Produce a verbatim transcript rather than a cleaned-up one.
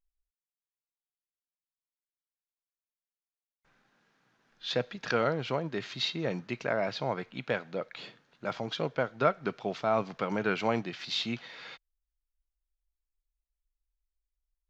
Chapitre un. Joindre des fichiers à une déclaration avec HyperDoc. La fonction HyperDoc de Profile vous permet de joindre des fichiers